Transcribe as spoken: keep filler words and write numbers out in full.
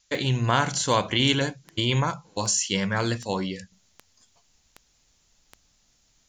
in marzo-aprile prima o assieme alle foglie.